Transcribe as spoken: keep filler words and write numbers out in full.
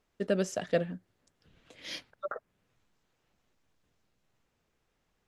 شتا بس اخرها.